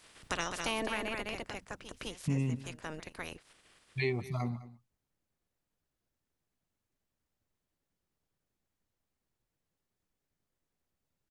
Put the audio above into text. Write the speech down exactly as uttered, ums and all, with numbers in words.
but I'll stand ready to pick up the pieces mm. if you come to grief. Eيوه فاهم.